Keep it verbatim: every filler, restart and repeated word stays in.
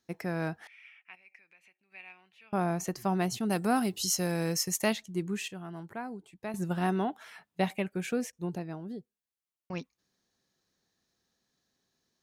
Avec, heu, avec, heu, bah, cette nouvelle aventure, heu, cette formation d'abord et puis ce ce stage qui débouche sur un emploi où tu passes vraiment vers quelque chose dont tu avais envie. Oui.